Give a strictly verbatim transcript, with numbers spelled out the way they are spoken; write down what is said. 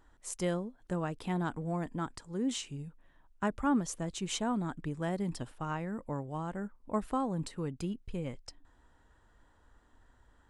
Still, though I cannot warrant not to lose you, I promise that you shall not be led into fire or water or fall into a deep pit."